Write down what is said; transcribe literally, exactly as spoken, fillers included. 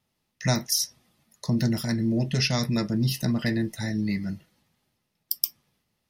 Platz, konnte nach einem Motorschaden aber nicht am Rennen teilnehmen.